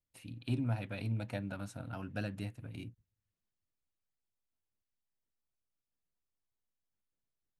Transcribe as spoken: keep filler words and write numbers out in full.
في ايه الم هيبقى ايه المكان ده مثلا، او البلد دي هتبقى ايه؟